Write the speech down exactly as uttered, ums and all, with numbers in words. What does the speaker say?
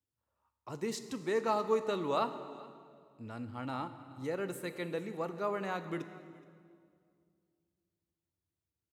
ಅದೆಷ್ಟು ಬೇಗ ಆಗೋಯ್ತಲ್ವಾ! ನನ್ ಹಣ ಎರಡ್ ಸೆಕೆಂಡಲ್ಲಿ ವರ್ಗಾವಣೆ ಆಗ್ಬಿಡ್ತು.